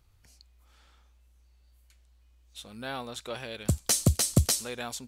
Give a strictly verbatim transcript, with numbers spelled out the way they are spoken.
So now let's go ahead and lay down some